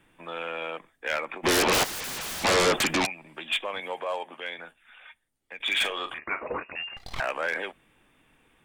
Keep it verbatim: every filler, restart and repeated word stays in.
Uh, ja, dan probeer je wel te doen. Een beetje spanning opbouwen op de benen. En het is zo dat ja, wij heel